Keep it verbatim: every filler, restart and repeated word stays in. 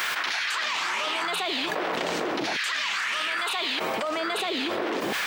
ごめんなさい。ごめんなさい。ごめんなさい。